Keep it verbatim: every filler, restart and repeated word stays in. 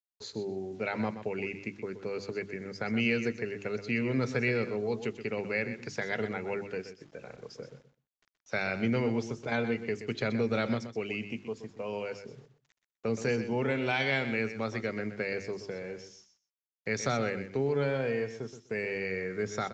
su drama político y todo eso que tiene. O sea, a mí es de que literal, si yo veo una serie de robots, yo quiero ver que se agarren a golpes, literal, o sea. O sea, a mí no me gusta estar de que escuchando dramas políticos y todo eso. Entonces, Gurren Lagann es básicamente eso, o sea, es, es aventura, es este desarrollo